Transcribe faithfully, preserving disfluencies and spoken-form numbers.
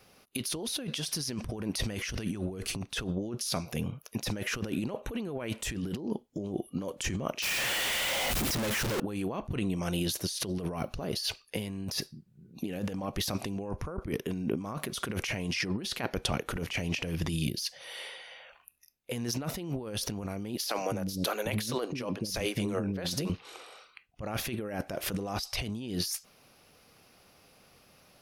It's also just as important to make sure that you're working towards something and to make sure that you're not putting away too little or not too much, and to make sure that where you are putting your money is the, still the right place. And, you know, there might be something more appropriate, and the markets could have changed. Your risk appetite could have changed over the years. And there's nothing worse than when I meet someone that's done an excellent job in saving or investing, but I figure out that for the last ten years,